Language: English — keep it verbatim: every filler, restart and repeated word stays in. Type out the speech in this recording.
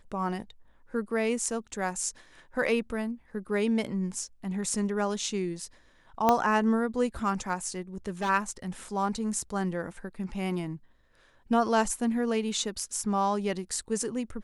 bonnet, her gray silk dress, her apron, her gray mittens, and her Cinderella shoes, all admirably contrasted with the vast and flaunting splendor of her companion, not less than her ladyship's small yet exquisitely